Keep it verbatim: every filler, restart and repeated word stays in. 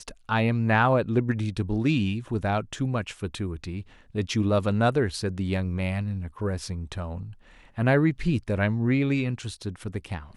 I am now at liberty to believe, without too much fatuity, that you love another," said the young man in a caressing tone, "and I repeat that I am really interested for the Count."